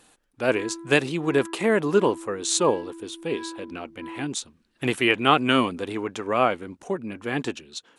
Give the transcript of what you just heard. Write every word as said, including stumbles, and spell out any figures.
That is, that he would have cared little for his soul if his face had not been handsome, and if he had not known that he would derive important advantages